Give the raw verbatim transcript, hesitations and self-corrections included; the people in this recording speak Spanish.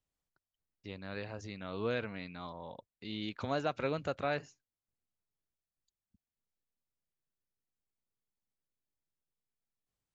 Tiene orejas y no duerme, no. ¿Y cómo es la pregunta otra vez?